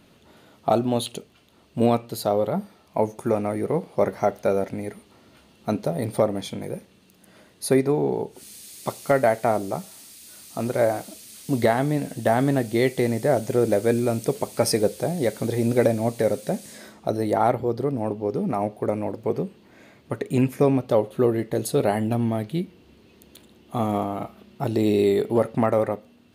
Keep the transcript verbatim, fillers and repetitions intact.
Almost ಮೂವತ್ತು ಸಾವಿರ ಔಟ್ಫ್ಲೋನ ಇವರು ಹೊರಗೆ ಹಾಕ್ತಾ ಇದ್ದಾರೆ ನೀರು ಅಂತ ಇನ್ಫಾರ್ಮೇಷನ್ ಇದೆ. ಸೊ ಇದು ಪಕ್ಕಾ ಡಾಟಾ ಅಲ್ಲ, ಅಂದರೆ ಡ್ಯಾಮಿನ ಡ್ಯಾಮಿನ ಗೇಟ್ ಏನಿದೆ ಅದರ ಲೆವೆಲ್ ಅಂತೂ ಪಕ್ಕ ಸಿಗುತ್ತೆ, ಯಾಕಂದರೆ ಹಿಂದ್ಗಡೆ ನೋಟ್ ಇರುತ್ತೆ, ಅದು ಯಾರು ಹೋದರೂ ನೋಡ್ಬೋದು, ನಾವು ಕೂಡ ನೋಡ್ಬೋದು. ಬಟ್ ಇನ್ಫ್ಲೋ ಮತ್ತು ಔಟ್ಫ್ಲೋ ಡೀಟೇಲ್ಸು ರ್ಯಾಂಡಮ್ ಆಗಿ ಅಲ್ಲಿ ವರ್ಕ್ ಮಾಡೋರ